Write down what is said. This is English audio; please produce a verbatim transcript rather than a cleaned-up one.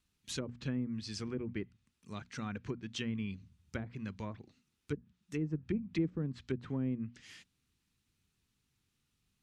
soft teams is a little bit like trying to put the genie back in the bottle. But there's a big difference between